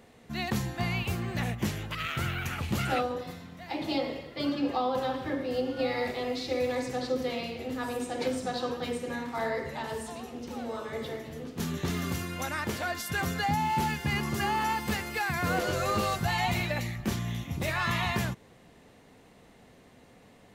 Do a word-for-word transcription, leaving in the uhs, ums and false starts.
So I can't thank you all enough for being here and sharing our special day and having such a special place in our heart as we continue on our journey. When I touch them, they mean nothing, girl. Ooh, baby, here I am.